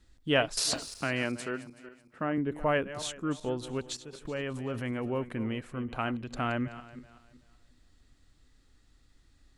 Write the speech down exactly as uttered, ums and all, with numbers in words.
Yes, I answered, trying to quiet the scruples which this way of living awoke in me from time to time.